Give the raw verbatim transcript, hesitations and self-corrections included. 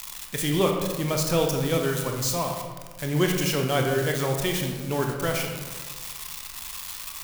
If he looked, he must tell to the others what he saw, and he wished to show neither exaltation nor depression.